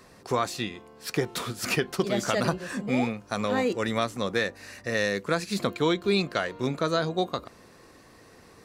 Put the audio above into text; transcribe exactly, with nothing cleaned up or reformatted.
詳しい助っ人助っ人というかな、ね、うん、あの、はい、おりますので、えー、倉敷市の教育委員会文化財保護課